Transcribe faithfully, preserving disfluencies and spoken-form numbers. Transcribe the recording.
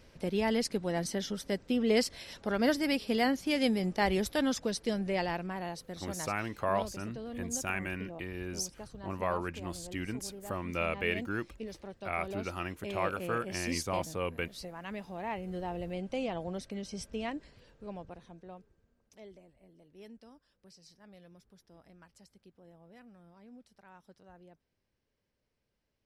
materiales que puedan ser susceptibles, por lo menos de vigilancia y de inventario. Esto no es cuestión de alarmar a las personas. With Simon Carlson, and Simon is one of our original students from the beta group uh, through the hunting photographer, and he's also been... Se van a mejorar indudablemente, y algunos que no existían, como por ejemplo el, de, el del viento, pues eso también lo hemos puesto en marcha este equipo de gobierno. Hay mucho trabajo todavía.